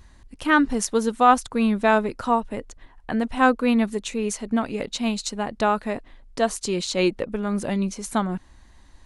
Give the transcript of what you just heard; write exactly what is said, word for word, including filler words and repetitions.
The campus was a vast green velvet carpet, and the pale green of the trees had not yet changed to that darker, dustier shade that belongs only to summer.